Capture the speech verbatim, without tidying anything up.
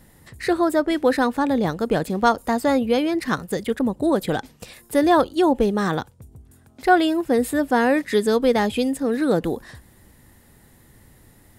事后在微博上发了两个表情包，打算圆圆场子，就这么过去了。怎料又被骂了。赵丽颖粉丝反而指责魏大勋蹭热度，